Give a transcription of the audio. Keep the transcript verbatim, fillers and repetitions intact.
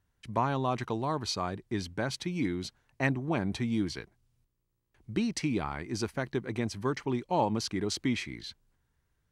biological larvicide is best to use and when to use it. B T I is effective against virtually all mosquito species.